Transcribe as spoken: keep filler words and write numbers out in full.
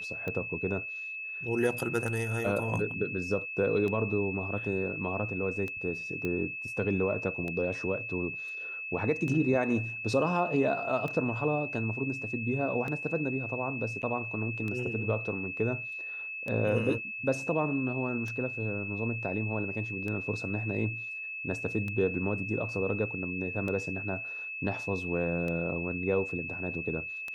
بصحتك وكده. واللياقة البدنية، أيوة آه، ب- طبعا. ب- بالظبط. وبرضه مهارات مهارات اللي هو ازاي تس- تستغل وقتك وما تضيعش وقت و- وحاجات كتير مم. يعني. بصراحة هي اكتر مرحلة كان المفروض نستفيد بيها، واحنا استفدنا بيها طبعا، بس طبعا كنا ممكن نستفيد بيها مم. اكتر من كده. آه، ب- مم. بس طبعا هو المشكلة في نظام التعليم، هو اللي ما كانش بيدينا الفرصة ان احنا ايه نستفيد ب- بالمواد دي لاقصى درجة. كنا بنهتم بس ان احنا نحفظ و- ونجاوب في الامتحانات وكده.